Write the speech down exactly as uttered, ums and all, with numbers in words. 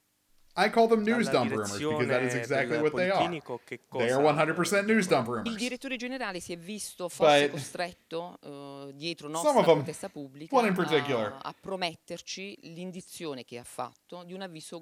I call them news dump rumors because that is exactly what they are. They are one hundred percent news dump rumors. Il direttore generale si è visto forse costretto uh, dietro nostra protesta pubblica a, a prometterci l'indizione che ha fatto di un avviso